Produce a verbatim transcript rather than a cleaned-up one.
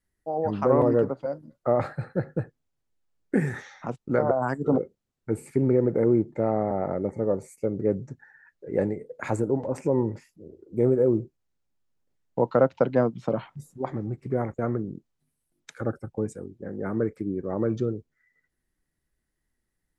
هو البان حرامي كده، وجد. فاهم؟ اه. لا بس، حاسسها حاجه كده. بس فيلم جامد قوي بتاع لا تراجع ولا استسلام بجد. يعني حزلقوم اصلا جامد قوي. هو كاركتر جامد بصراحه. بس هو احمد مكي بيعرف يعمل كاركتر كويس قوي، يعني عمل الكبير وعمل جوني.